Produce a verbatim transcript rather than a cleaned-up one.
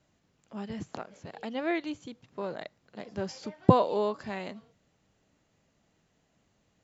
!wah! that sucks eh I never really see people like like the super old kind